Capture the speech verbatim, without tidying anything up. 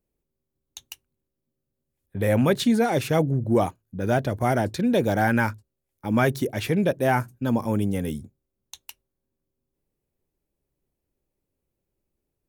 Da yammaci za a sha guguwa da za ta fara tun daga rana a maki ashirin da ɗaya na ma'aunin yanayi.